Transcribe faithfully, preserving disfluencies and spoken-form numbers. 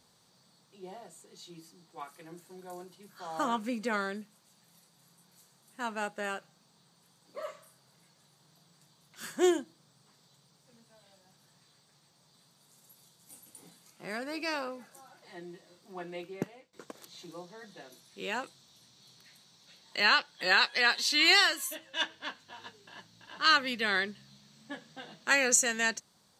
Yes, she's blocking him from going too far. I'll be darned. How about that? There they go. And when they get it, she will herd them. Yep. Yep, yep, yep, she is. I'll be darned. I gotta send that to